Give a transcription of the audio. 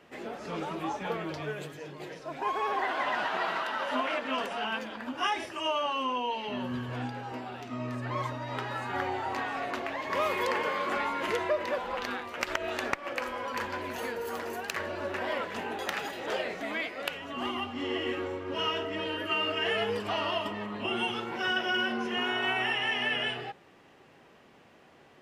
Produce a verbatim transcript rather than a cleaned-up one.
Swoje głosy. Maestro!